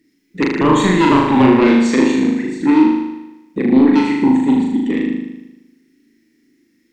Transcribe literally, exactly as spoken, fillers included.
The closer you got to the realization of history, the more difficult things became.